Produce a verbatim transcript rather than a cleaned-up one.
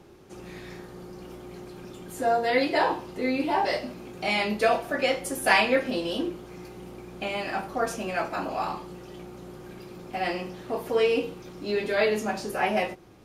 So there you go. There you have it. And don't forget to sign your painting. And of course hang it up on the wall. And hopefully you enjoyed it as much as I had.